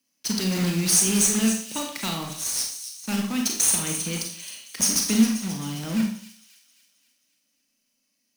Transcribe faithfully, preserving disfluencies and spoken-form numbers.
to do a new season of podcasts. So I'm quite excited because it's been a while